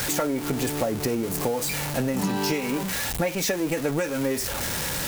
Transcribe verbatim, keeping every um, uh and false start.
So you could just play D, of course, and then to G, making sure that you get the rhythm is